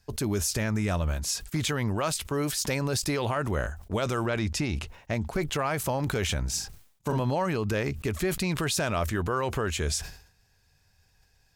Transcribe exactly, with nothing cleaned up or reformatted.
to withstand the elements, featuring rust-proof stainless steel hardware, weather-ready teak, and quick-dry foam cushions. For Memorial Day, get fifteen percent off your Burrow purchase